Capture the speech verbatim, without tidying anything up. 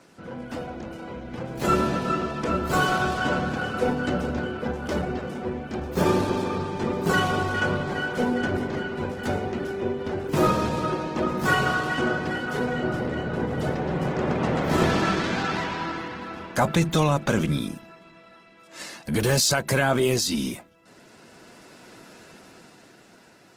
Kapitola první. Kde sakra vězí?